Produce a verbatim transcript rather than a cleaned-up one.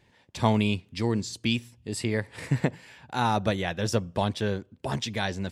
Tony, Jordan Spieth is here. uh, but yeah, there's a bunch of bunch of guys in the